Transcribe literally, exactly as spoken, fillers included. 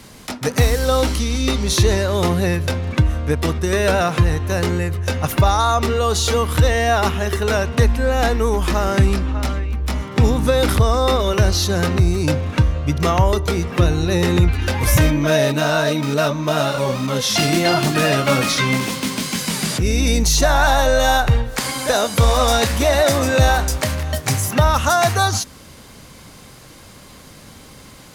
ואלוקים שאוהב ופותח את הלב, אף פעם לא שוכח איך לתת לנו חיים. ובכל השנים בדמעות מתפללים, עושים העיניים למרום, משיח מבקשים. אינשאללה תבוא הגאולה, נשמח חדש